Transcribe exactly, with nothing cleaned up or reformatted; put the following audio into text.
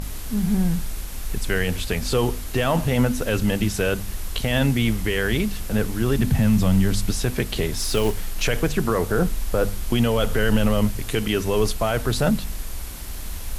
Mm-hmm. It's very interesting. So down payments, as Mindy said, can be varied, and it really depends on your specific case. So check with your broker, but we know at bare minimum it could be as low as five percent.